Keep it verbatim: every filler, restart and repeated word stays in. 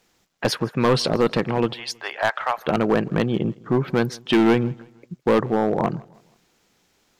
As with most other technologies, the aircraft underwent many improvements during World War One.